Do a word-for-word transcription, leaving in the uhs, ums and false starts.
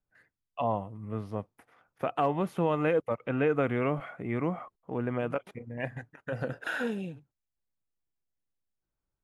اه بالظبط. ف او بص، هو اللي يقدر اللي يقدر يروح يروح، واللي ما يقدرش ينام.